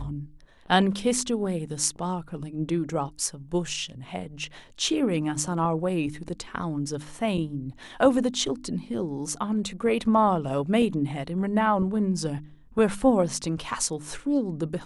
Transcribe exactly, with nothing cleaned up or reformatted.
and kissed away the sparkling dewdrops of bush and hedge, cheering us on our way through the towns of Thane, over the Chiltern Hills, on to Great Marlow, Maidenhead, and renowned Windsor, where forest and castle thrilled the